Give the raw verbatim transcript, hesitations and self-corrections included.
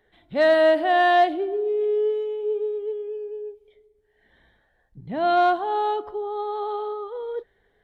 Hey, no.